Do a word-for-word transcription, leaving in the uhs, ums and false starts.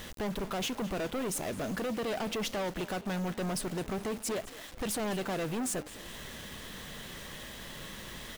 Pentru ca și cumpărătorii să aibă încredere, aceștia au aplicat mai multe măsuri de protecție. Persoanele care vin să